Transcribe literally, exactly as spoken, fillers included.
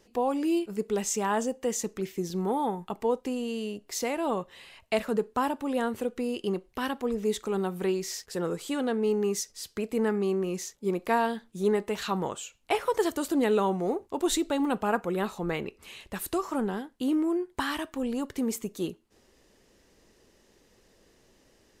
Η πόλη διπλασιάζεται σε πληθυσμό. Από ό,τι ξέρω, έρχονται πάρα πολλοί άνθρωποι, είναι πάρα πολύ δύσκολο να βρεις ξενοδοχείο να μείνεις, σπίτι να μείνεις. Γενικά γίνεται χαμός. Έχοντας αυτό στο μυαλό μου, όπως είπα, ήμουν πάρα πολύ αγχωμένη. Ταυτόχρονα ήμουν πάρα πολύ οπτιμιστική.